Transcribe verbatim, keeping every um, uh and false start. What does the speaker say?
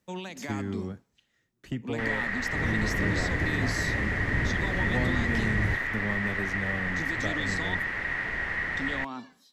O legado. People, o legado. Estava ministrando sobre isso. Chegou um momento lá que dividiram o som. Tinha uma